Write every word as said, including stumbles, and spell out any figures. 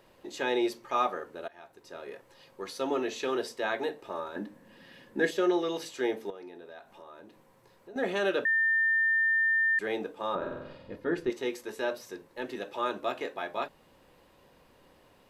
Chinese proverb that I have to tell you, where someone is shown a stagnant pond, and they're shown a little stream flowing into that pond, then they're handed a drain the pond. At first, they take the steps to empty the pond bucket by bucket.